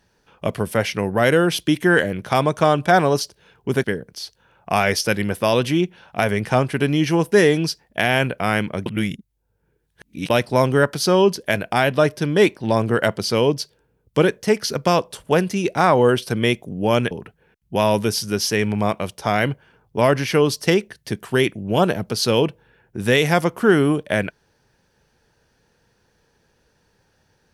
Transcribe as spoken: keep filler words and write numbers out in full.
a professional writer, speaker, and Comic-Con panelist with experience. I study mythology, I've encountered unusual things, and I'm a geek. I like longer episodes, and I'd like to make longer episodes, but it takes about twenty hours to make one episode. While this is the same amount of time larger shows take to create one episode, they have a crew and